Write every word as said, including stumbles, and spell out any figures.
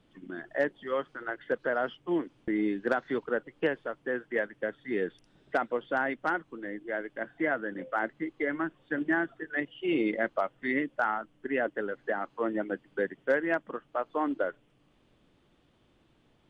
έτσι ώστε να ξεπεραστούν οι γραφειοκρατικές αυτές διαδικασίες. Τα ποσά υπάρχουν, η διαδικασία δεν υπάρχει και είμαστε σε μια συνεχή επαφή τα τρία τελευταία χρόνια με την περιφέρεια, προσπαθώντας